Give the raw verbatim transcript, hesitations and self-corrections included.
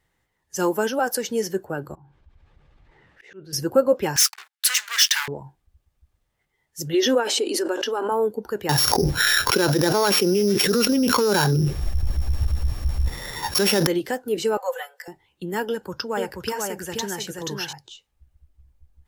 Zauważyła coś niezwykłego. Wśród zwykłego piasku coś błyszczało. Zbliżyła się i zobaczyła małą kubkę piasku, która wydawała się mienić różnymi kolorami. Zosia delikatnie wzięła go w rękę i nagle poczuła, jak piasek zaczyna się poruszać.